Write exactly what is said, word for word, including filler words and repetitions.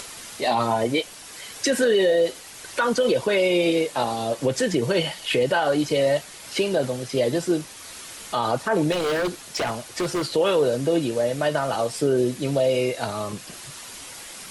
呃，也就是当中也会呃，我自己会学到一些新的东西，就是啊、呃，它里面也有讲，就是所有人都以为麦当劳是因为呃